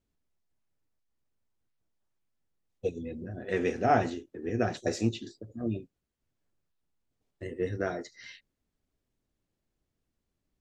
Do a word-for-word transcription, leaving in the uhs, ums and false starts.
É verdade, é verdade, é verdade, faz sentido. Isso que você tá falando. É verdade.